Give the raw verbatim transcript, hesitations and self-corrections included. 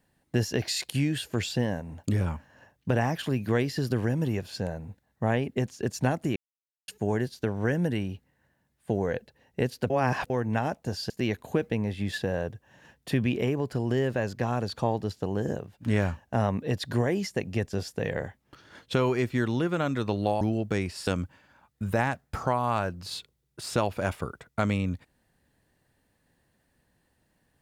this excuse for sin. Yeah. But actually, grace is the remedy of sin, right? It's it's not the excuse for it, it's the remedy for it. It's the power not to sin, the equipping, as you said, to be able to live as God has called us to live. Yeah. Um, it's grace that gets us there. So if you're living under the law rule-based system, that prods self-effort. I mean,